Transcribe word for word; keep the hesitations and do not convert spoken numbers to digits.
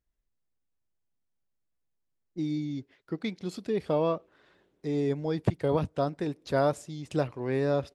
Y creo que incluso te dejaba eh, modificar bastante el chasis, las ruedas,